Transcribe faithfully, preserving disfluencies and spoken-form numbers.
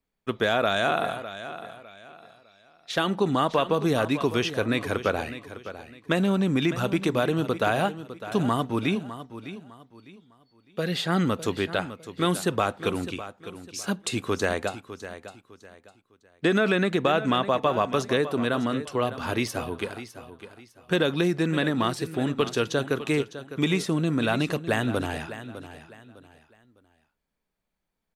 तो प्यार आया। शाम को माँ पापा भी आदि को विश करने घर पर आए। मैंने उन्हें मिली भाभी के बारे में बताया तो माँ बोली, परेशान मत हो बेटा, मैं उससे बात करूंगी, सब ठीक हो जाएगा। डिनर लेने के बाद माँ पापा वापस गए तो मेरा मन थोड़ा भारी सा हो गया। फिर अगले ही दिन मैंने माँ से फोन पर चर्चा करके मिली से उन्हें मिलाने का प्लान बनाया।